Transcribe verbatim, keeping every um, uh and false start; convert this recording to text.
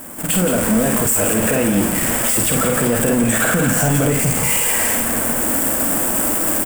mucho de la comida de Costa Rica y de hecho creo que ya terminé con hambre.